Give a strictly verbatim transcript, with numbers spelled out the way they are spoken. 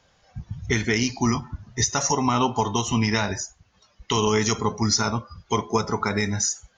El vehículo está formado por dos unidades, todo ello propulsado por cuatro cadenas.